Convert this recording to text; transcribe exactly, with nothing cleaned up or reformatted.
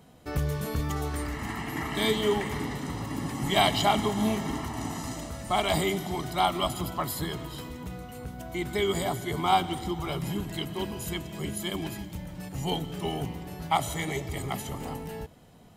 Tenho viajado o mundo para reencontrar nossos parceiros e tenho reafirmado que o Brasil que todos sempre conhecemos voltou à cena internacional.